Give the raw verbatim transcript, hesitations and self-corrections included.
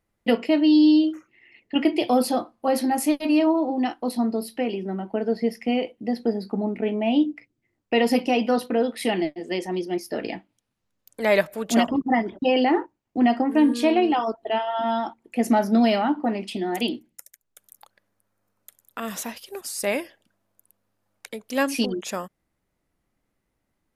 Creo que vi, creo que te- o, so- o es una serie o, una, o son dos pelis, no me acuerdo si es que después es como un remake, pero sé que hay dos producciones de esa misma historia. La de los Una Pucho. con Franchella, una con Franchella y Mm, la otra que es más nueva con el Chino Darín. ah, ¿sabes qué? No sé. El clan Sí, Pucho.